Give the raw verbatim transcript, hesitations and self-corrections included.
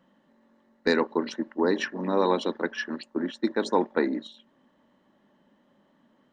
però constitueix una de les atraccions turístiques del país.